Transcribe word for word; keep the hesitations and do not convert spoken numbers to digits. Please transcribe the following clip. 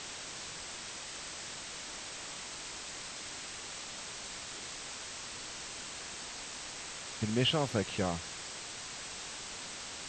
C'est le méchant ça, Kira.